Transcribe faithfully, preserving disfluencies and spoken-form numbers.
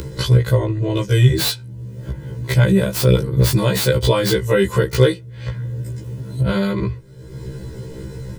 click on one of these. Okay, yeah, so that's nice. It applies it very quickly. Um,